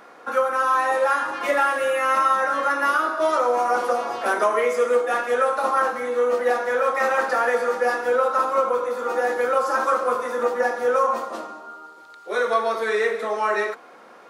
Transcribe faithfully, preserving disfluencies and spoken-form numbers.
बीस रुपया किलो टमाटर, बीस रुपया किलो कैरेट, चालीस रुपया किलो तांदूळ, बत्तीस रुपया किलो साखर, पस्तीस रुपया किलो। ओरे बाबा तो एक टमाटर